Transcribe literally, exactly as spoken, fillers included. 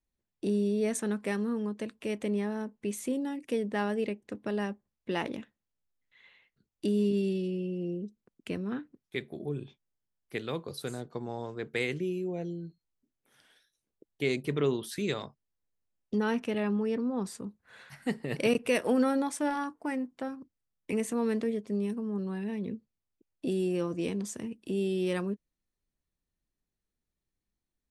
Y eso, nos quedamos en un hotel que tenía piscina que daba directo para la playa. ¿Y qué más? Qué cool. Qué loco. Suena como de peli igual. Qué, qué producido. No, es que era muy hermoso. Es que uno no se da cuenta. En ese momento yo tenía como nueve años y o diez, no sé, y era muy